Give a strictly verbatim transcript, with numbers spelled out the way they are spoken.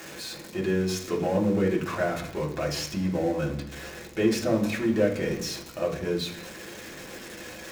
It is the long-awaited craft book by Steve Almond, based on three decades of his